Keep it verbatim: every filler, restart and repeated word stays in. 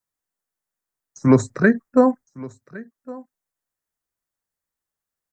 Sullo stretto, sullo stretto.